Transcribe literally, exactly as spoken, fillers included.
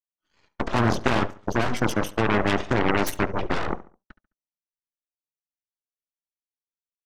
Upon his death, his ashes were stored over a hill raised from the ground.